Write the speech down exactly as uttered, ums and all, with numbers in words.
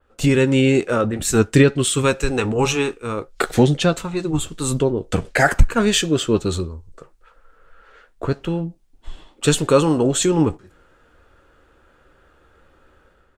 тирани, а, да им се натрият носовете, не може. А, какво означава това вие да гласувате за Доналд Тръмп? Как така вие ще гласувате за Доналд Тръмп? Което, честно казвам, много силно ме